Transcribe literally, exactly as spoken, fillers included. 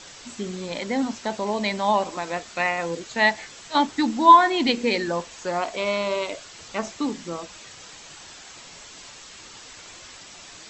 Sì, ed è uno scatolone enorme per tre euro, cioè sono più buoni dei Kellogg's, è, è assurdo.